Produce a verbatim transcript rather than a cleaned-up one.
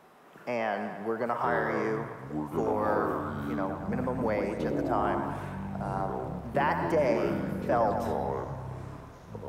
and we're going to hire you for, you know, minimum wage at the time. Um, that day felt